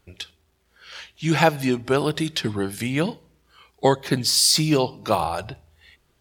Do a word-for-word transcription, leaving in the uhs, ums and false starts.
You have the ability to reveal or conceal God